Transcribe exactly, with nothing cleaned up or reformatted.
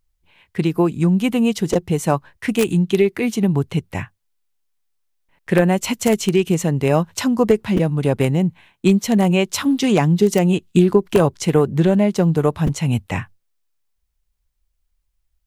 그리고 용기 등이 조잡해서 크게 인기를 끌지는 못했다. 그러나 차차 질이 개선되어 천구백팔 년 무렵에는 인천항의 청주 양조장이 일곱 개 업체로 늘어날 정도로 번창했다.